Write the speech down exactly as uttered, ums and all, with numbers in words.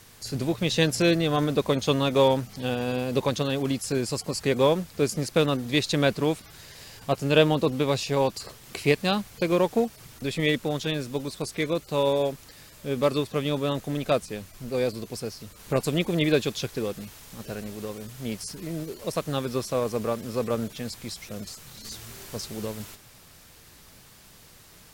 Od dwóch miesięcy nie mamy dokończonego, e, dokończonej ulicy Sosnkowskiego. To jest niespełna dwieście metrów, a ten remont odbywa się od kwietnia tego roku. Gdybyśmy mieli połączenie z Bogusławskiego, to bardzo usprawniłoby nam komunikację dojazdu do posesji. Pracowników nie widać od trzech tygodni na terenie budowy. Nic. Ostatnio nawet został zabrany, zabrany ciężki sprzęt z pasu budowy.